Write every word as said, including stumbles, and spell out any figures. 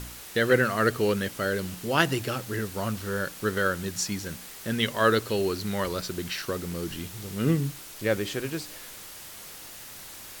Yeah, I read an article and they fired him. Why they got rid of Ron Rivera mid-season. And the article was more or less a big shrug emoji. Like, mm. Yeah, they should have just...